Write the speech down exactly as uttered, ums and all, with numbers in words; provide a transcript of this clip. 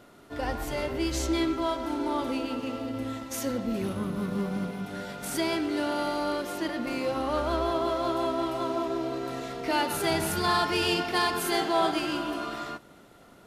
Kad se višnjem Bogu moli, Srbijo, zemljo Srbijo, kad se slavi, kad se voli,